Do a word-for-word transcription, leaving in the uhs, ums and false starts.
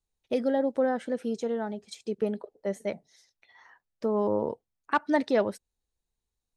এগুলার উপরে আসলে ফিউচারের অনেক কিছু ডিপেন্ড করতেছে। তো আপনার কি অবস্থা?